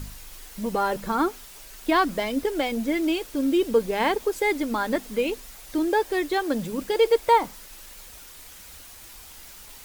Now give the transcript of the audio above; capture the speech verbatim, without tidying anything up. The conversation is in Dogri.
मुबारखां! क्या बैंक मैनेजर ने तुं'दी बगैर कुसै जमानत दे तुं'दा कर्जा मंजूर करी दित्ता ऐ?